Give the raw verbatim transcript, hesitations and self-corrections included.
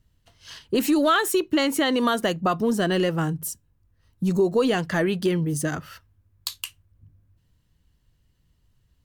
If you wan see plenty animals like baboons and elephants, you go go Yankari Game Reserve.